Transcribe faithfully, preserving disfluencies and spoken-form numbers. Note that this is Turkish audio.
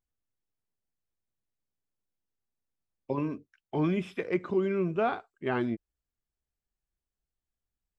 Onun, onun işte ek oyununda yani